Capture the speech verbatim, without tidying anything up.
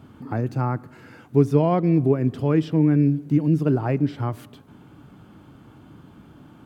Alltag, wo Sorgen, wo Enttäuschungen, die unsere Leidenschaft